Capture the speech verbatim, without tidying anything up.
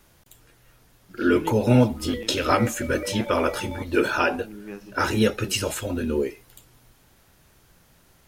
Le Coran dit qu'Iram fut bâti par la tribu de ʿAd, arrière-petits-enfants de Noé.